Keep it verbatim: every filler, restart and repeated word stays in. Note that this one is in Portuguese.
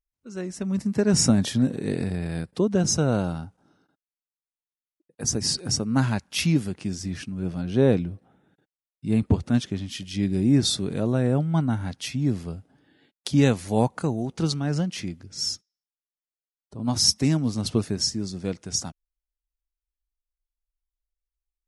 Pois é, isso é muito interessante, né? É, toda essa, essa, essa narrativa que existe no Evangelho, e é importante que a gente diga isso, ela é uma narrativa que evoca outras mais antigas. Então nós temos nas profecias do Velho Testamento